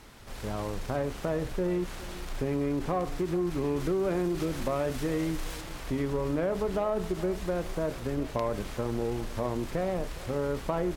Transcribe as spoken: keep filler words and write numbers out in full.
Shall pass by state, singing cocky-doodle-doo and goodbye Jay. She will never dodge a big bat that's been part of some old tomcat. Her fight